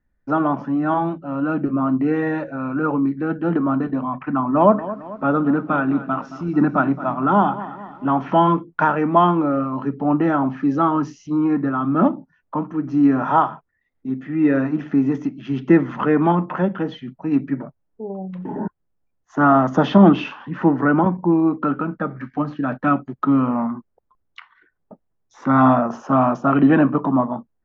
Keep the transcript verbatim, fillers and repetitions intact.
exemple, l'enseignant euh, leur demandait, euh, leur, leur, leur demandait de rentrer dans l'ordre, par exemple, de ne pas aller par-ci, de ne pas aller par-là. L'enfant carrément euh, répondait en faisant un signe de la main, comme pour dire « ah ». Et puis, euh, il faisait, j'étais vraiment très, très surpris. Et puis, bon, oh. ça, ça change. Il faut vraiment que quelqu'un tape du poing sur la table pour que ça, ça, ça redevienne un peu comme avant.